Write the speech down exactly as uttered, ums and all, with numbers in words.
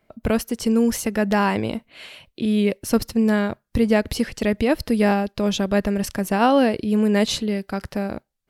просто тянулся годами. И, собственно, придя к психотерапевту, я тоже об этом рассказала, и мы начали как-то